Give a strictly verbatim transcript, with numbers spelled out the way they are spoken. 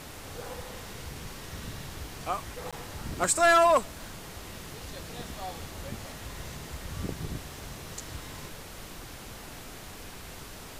А, а что я...